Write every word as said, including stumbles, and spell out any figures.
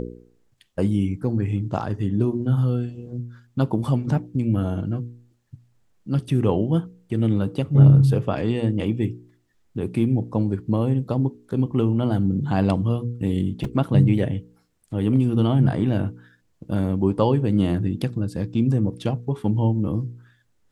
Tại vì công việc hiện tại thì lương nó hơi, nó cũng không thấp nhưng mà nó nó chưa đủ á, cho nên là chắc Ừ. là sẽ phải ờ, nhảy việc để kiếm một công việc mới có mức cái mức lương nó làm mình hài lòng hơn, thì trước mắt Ừ. là như vậy. Rồi giống như tôi nói hồi nãy là ờ, buổi tối về nhà thì chắc là sẽ kiếm thêm một job work from home nữa.